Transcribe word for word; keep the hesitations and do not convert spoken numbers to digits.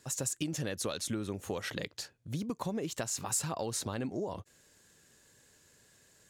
was das Internet so als Lösung vorschlägt. Wie bekomme ich das Wasser aus meinem Ohr?